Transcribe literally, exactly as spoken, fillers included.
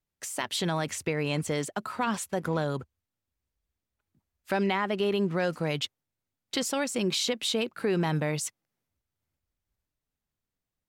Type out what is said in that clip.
exceptional experiences across the globe. From navigating brokerage to sourcing ship-shape crew members,